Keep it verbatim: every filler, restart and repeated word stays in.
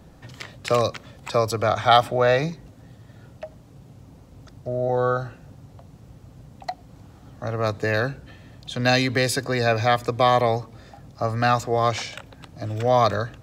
till, till it's about halfway, or right about there. So now you basically have half the bottle of mouthwash and water.